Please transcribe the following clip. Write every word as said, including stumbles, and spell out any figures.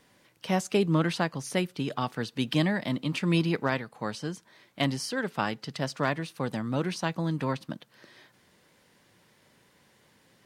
Cascade Motorcycle Safety offers beginner and intermediate rider courses and is certified to test riders for their motorcycle endorsement.